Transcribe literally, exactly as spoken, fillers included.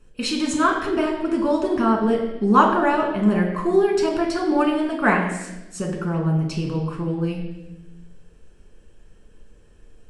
If she does not come back with the golden goblet, lock her out and let her cool her temper till morning in the grass, said the girl on the table cruelly.